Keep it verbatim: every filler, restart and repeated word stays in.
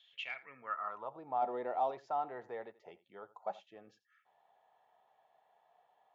chat room where our lovely moderator, Alessandra, is there to take your questions.